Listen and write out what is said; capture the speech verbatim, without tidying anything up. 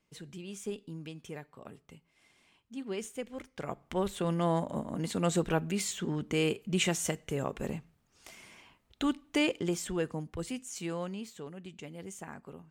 suddivise in venti raccolte. Di queste purtroppo sono, ne sono sopravvissute diciassette opere. Tutte le sue composizioni sono di genere sacro,